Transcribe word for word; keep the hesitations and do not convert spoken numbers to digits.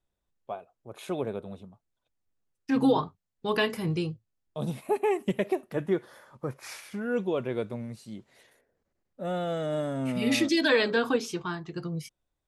坏了，我吃过这个东西吗？吃过，我敢肯定。哦，你你肯肯定我吃过这个东西。全世嗯，界的人都会喜欢这个东西。